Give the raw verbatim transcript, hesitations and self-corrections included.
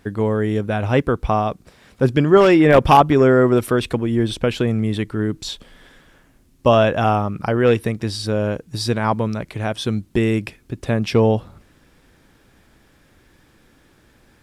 category of that hyperpop that's been really, you know, popular over the first couple of years, especially in music groups. But um, I really think this is a this is an album that could have some big potential.